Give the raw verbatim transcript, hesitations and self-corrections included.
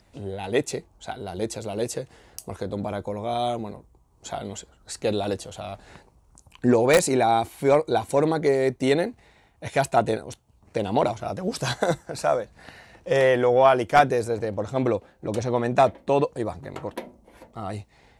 la leche, o sea, la leche es la leche, mosquetón para colgar, bueno, o sea, no sé, es que es la leche, o sea, lo ves y la, la forma que tienen es que hasta te, te enamora, o sea, te gusta, ¿sabes? Eh, luego alicates, desde, por ejemplo, lo que os he comentado, todo, ahí va, que me corto, ahí,